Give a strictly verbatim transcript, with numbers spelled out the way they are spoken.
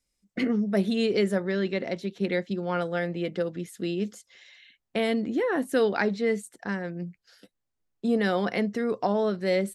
but he is a really good educator if you want to learn the Adobe suite. And yeah, so I just, um, you know, and through all of this,